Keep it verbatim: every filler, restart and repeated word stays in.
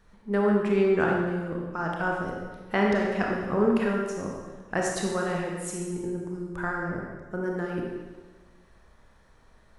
No one dreamed I knew aught of it, and I kept my own counsel as to what I had seen in the blue parlor on the night